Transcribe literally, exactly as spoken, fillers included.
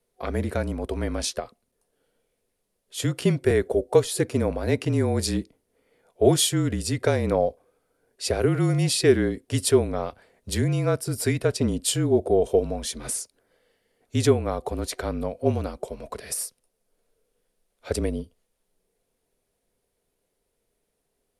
アメリカに求めました。習近平国家主席の招きに応じ、欧州理事会のシャルル・ミシェル議長がじゅうにがつついたちに中国を訪問します。以上がこの時間の主な項目です。はじめに、